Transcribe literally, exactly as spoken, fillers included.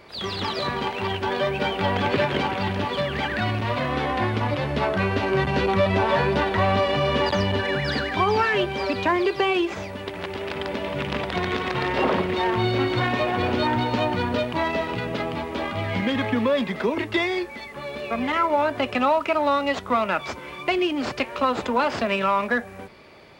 All right, return to base. You made up your mind to go today? From now on, they can all get along as grown-ups. They needn't stick close to us any longer.